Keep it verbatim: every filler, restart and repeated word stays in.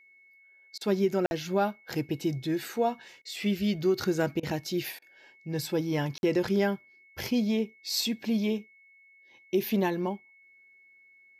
Soyez dans la joie, répétez deux fois, suivi d'autres impératifs. Ne soyez inquiets de rien, priez, suppliez. Et finalement,